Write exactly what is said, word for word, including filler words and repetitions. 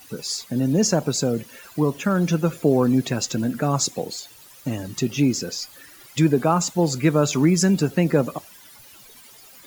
And in this episode, we'll turn to the four New Testament Gospels and to Jesus. Do the Gospels give us reason to think of